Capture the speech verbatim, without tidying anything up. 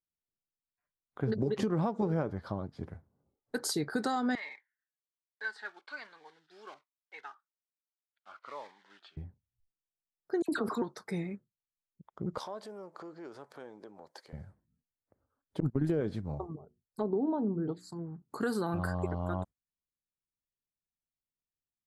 그래서 근데 우리, 목줄을 하고 해야 돼, 강아지를. 그치. 그 다음에 내가 제일 못하겠는 거는 물어, 애가. 아, 그럼 물지. 그니까 그걸 어떻게 해? 근데 강아지는 그게 의사표현인데 뭐 어떻게 해요? 좀 물려야지 뭐. 잠깐만. 나 너무 많이 물렸어. 그래서 나는 그게 약간 아,